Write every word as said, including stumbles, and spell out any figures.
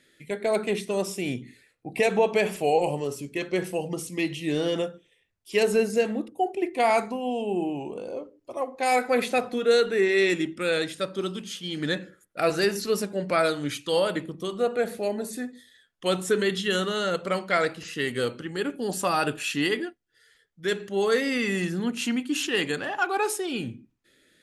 Fica aquela questão assim, o que é boa performance, o que é performance mediana, que às vezes é muito complicado para o cara com a estatura dele, para a estatura do time, né? Às vezes, se você compara no histórico, toda a performance pode ser mediana para um cara que chega primeiro com o salário que chega, depois no time que chega, né? Agora sim.